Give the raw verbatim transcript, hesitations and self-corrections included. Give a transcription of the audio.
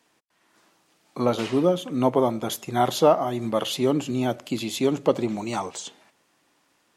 Les ajudes no poden destinar-se a inversions ni a adquisicions patrimonials.